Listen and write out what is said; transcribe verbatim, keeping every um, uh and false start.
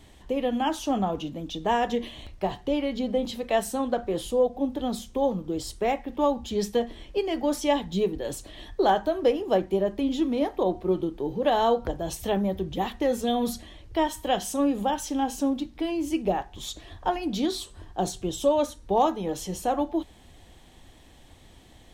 Carteira Nacional de Identidade, carteira de identificação da pessoa com transtorno do espectro autista e negociar dívidas. Lá também vai ter atendimento ao produtor rural, cadastramento de artesãos, castração e vacinação de cães e gatos. Além disso, as pessoas podem acessar o portal